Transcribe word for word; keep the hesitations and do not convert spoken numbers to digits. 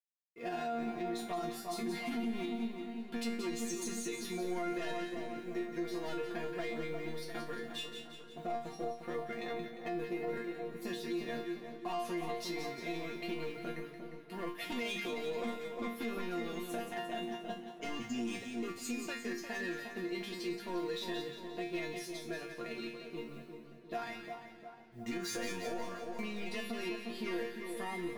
Um, in response to any particular statistics, more that th there's a lot of kind of right-wing news coverage about the whole program, and that they were essentially, you know, offering it to anyone who came with like a broken ankle or feeling a little sad. Indeed. It seems like there's kind of an interesting coalition against medical aid in dying. Do say more. I mean, you definitely hear it from